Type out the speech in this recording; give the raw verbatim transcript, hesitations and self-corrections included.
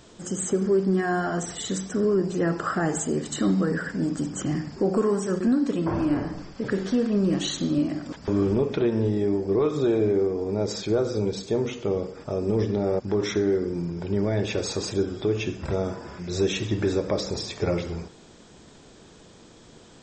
Сегодня существуют для Абхазии? В чем вы их видите? Угрозы внутренние и какие внешние? Внутренние угрозы у нас связаны с тем, что нужно больше внимания сейчас сосредоточить на защите безопасности граждан.